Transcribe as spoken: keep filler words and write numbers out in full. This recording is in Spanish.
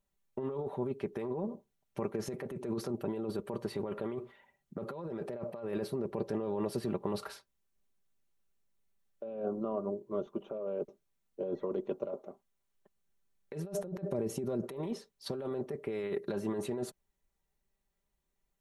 Un nuevo hobby que tengo, porque sé que a ti te gustan también los deportes igual que a mí. Me acabo de meter a pádel, es un deporte nuevo, no sé si lo conozcas. Eh, no, no, no he escuchado de- eh, sobre qué trata. Es bastante parecido al tenis, solamente que las dimensiones